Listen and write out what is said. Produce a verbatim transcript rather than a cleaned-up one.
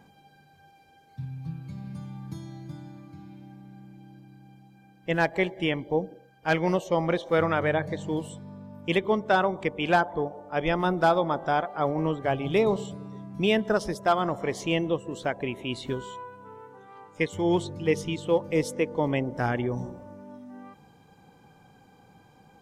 En aquel tiempo, algunos hombres fueron a ver a Jesús y le contaron que Pilato había mandado matar a unos galileos mientras estaban ofreciendo sus sacrificios. Jesús les hizo este comentario: